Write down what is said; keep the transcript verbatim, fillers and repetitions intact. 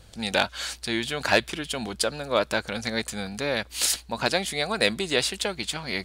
저 요즘 갈피를 좀 못 잡는 것 같다 그런 생각이 드는데 뭐 가장 중요한 건 엔비디아 실적이죠. 예,